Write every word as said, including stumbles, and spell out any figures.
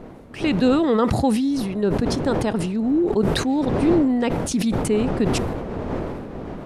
Tous les deux, on improvise une petite interview autour d'une activité que tu